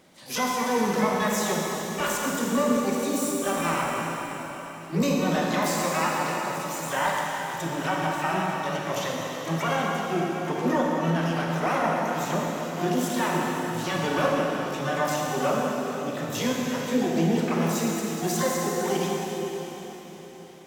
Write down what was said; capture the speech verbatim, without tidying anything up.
J'en ferai une grande nation, parce que tout le monde est fils d'Abraham. Mais mon alliance sera avec ton fils Isaac, qui deviendra ma femme l'année prochaine. Donc voilà un petit peu. Donc nous, on arrive à croire en conclusion que l'islam vient de l'homme, d'une invention de l'homme, et que Dieu a pu nous bénir par la suite, ne serait-ce que pour les